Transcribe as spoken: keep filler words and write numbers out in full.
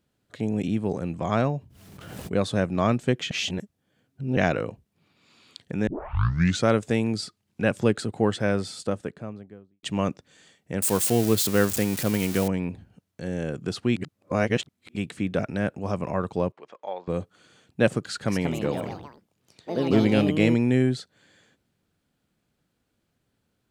Kingly Evil and Vile. We also have Nonfiction and Shadow. And then review side of things, Netflix, of course, has stuff that comes and goes each month. And for a full list of everything coming and going uh, this week, well, I guess geek feed dot net will have an article up with all the Netflix coming, coming and going. going. Moving on to gaming news.